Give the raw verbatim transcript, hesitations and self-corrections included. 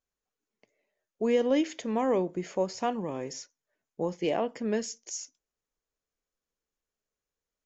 "We'll leave tomorrow before sunrise," was the alchemist's